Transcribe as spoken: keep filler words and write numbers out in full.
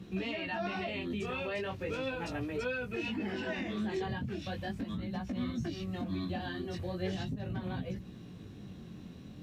Mira, tenés el tiro bueno, pero agárrame. Saca las pipatas en el asesino, villano, no podés hacer nada.